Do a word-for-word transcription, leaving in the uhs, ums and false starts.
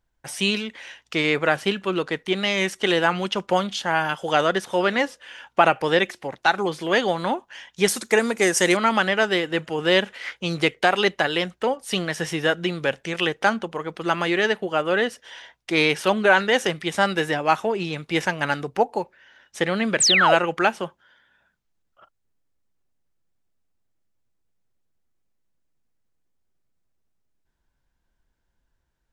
Brasil, que Brasil pues lo que tiene es que le da mucho punch a jugadores jóvenes para poder exportarlos luego, ¿no? Y eso créeme que sería una manera de, de poder inyectarle talento sin necesidad de invertirle tanto, porque pues la mayoría de jugadores que son grandes empiezan desde abajo y empiezan ganando poco. Sería una inversión a largo plazo.